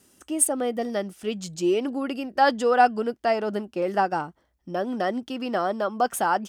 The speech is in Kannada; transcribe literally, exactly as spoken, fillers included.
ಬೇಸ್ಗೆ ಸಮಯದಲ್ ನನ್ ಫ್ರಿಡ್ಜ್ ಜೇನುಗೂಡಿಗಿಂತ ಜೋರಾಗ್ ಗುನುಗ್ತಾ ಇರೋದನ್ ಕೇಳ್ದಾಗ ನಂಗ್ ನನ್ ಕಿವಿನ ನಂಬಕ್ ಸಾಧ್ಯ